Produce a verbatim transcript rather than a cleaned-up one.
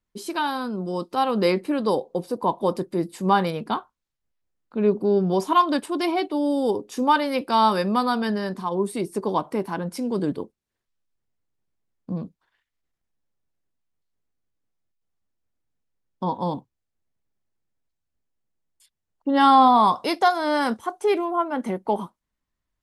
시간 뭐 따로 낼 필요도 없을 것 같고, 어차피 주말이니까. 그리고 뭐 사람들 초대해도 주말이니까 웬만하면은 다 올 수 있을 것 같아, 다른 친구들도. 응, 어, 어. 그냥 일단은 파티룸 하면 될 것